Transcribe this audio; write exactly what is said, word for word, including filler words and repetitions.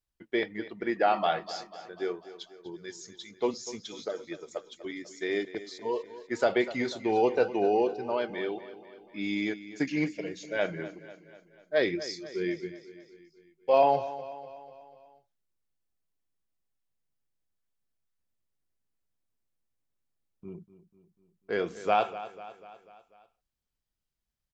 me permito brilhar mais, entendeu? Tipo, nesse sentido, em todos os sentidos da vida, sabe? Tipo, e, ser, pessoa, e saber que isso do outro é do outro e não é meu. E seguir em frente, né, amigo? É isso, baby. Bom, exato.